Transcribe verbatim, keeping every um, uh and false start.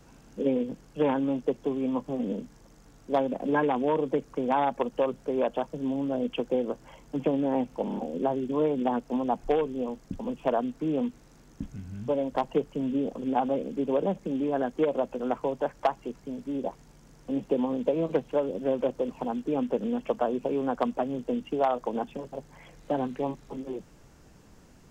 eh, realmente tuvimos un, la, la labor desplegada por todos los pediatras del mundo, ha hecho que enfermedades como la viruela, como la polio, como el sarampión, uh-huh. fueron casi extinguidas. La viruela extinguida a la tierra, pero las otras casi extinguidas. En este momento hay un resto del resto del sarampión, pero en nuestro país hay una campaña intensiva de vacunación para sarampión